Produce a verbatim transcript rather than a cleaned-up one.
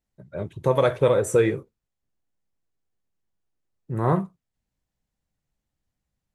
يعني تعتبر أكلة رئيسية. نعم.